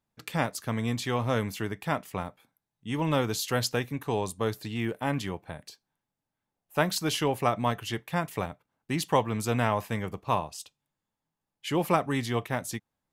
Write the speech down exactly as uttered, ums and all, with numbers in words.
cats coming into your home through the cat flap, you will know the stress they can cause both to you and your pet. Thanks to the SureFlap microchip cat flap, these problems are now a thing of the past. SureFlap reads your cat's